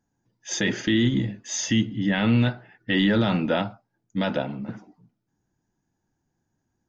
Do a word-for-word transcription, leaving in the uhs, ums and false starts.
Ses filles, Si Yan et Yolanda, Mme.